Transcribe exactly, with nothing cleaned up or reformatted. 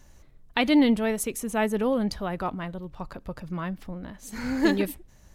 I didn't enjoy this exercise at all until I got my little pocket book of mindfulness. And you've